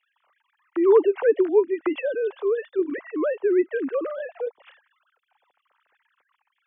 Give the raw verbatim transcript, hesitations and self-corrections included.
We also try to work with each other so as to maximize the returns on our efforts.